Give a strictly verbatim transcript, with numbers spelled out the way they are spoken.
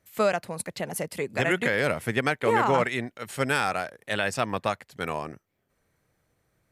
för att hon ska känna sig tryggare. Det brukar du... jag göra, för jag märker om ja. jag går in för nära eller i samma takt med någon